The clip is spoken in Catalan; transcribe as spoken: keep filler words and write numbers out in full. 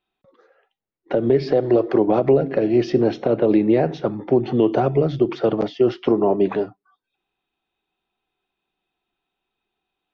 També sembla probable que haguessin estat alineats amb punts notables d'observació astronòmica.